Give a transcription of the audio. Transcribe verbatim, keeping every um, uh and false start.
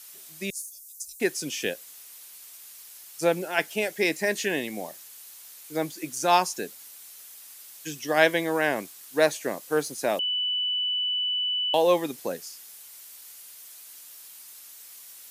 these tickets and shit. Because I'm I can't pay attention anymore. Because I'm exhausted. Just driving around, restaurant, person's house, all over the place.